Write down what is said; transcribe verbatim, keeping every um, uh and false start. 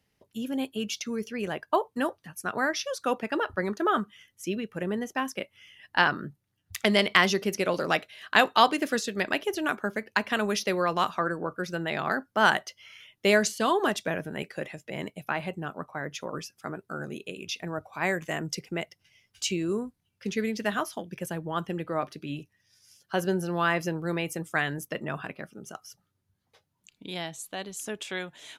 even at age two or three, like, oh, no, that's not where our shoes go. Pick them up, bring them to mom. See, we put them in this basket. Um, and then as your kids get older, like I, I'll be the first to admit my kids are not perfect. I kind of wish they were a lot harder workers than they are, but they are so much better than they could have been if I had not required chores from an early age and required them to commit to contributing to the household, because I want them to grow up to be husbands and wives and roommates and friends that know how to care for themselves. Yes, that is so true.